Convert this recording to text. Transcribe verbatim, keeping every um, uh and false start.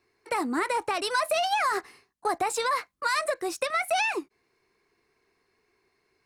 まだまだ足りませんよ。私は満足してません。